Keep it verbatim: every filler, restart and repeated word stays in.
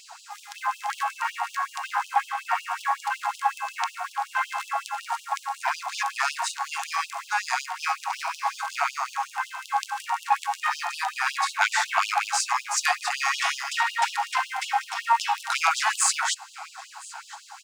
Кажется, что